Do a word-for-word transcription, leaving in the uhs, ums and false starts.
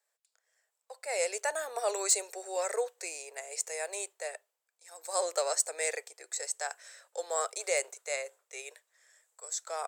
Okei, eli tänään mä haluaisin puhua rutiineista ja niiden ihan valtavasta merkityksestä omaan identiteettiin, koska